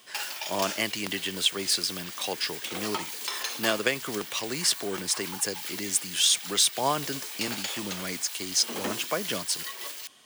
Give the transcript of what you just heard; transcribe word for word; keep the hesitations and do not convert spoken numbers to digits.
on anti-Indigenous racism and cultural humility. Now, the Vancouver Police Board in a statement said it is the respondent in the human rights case launched by Johnson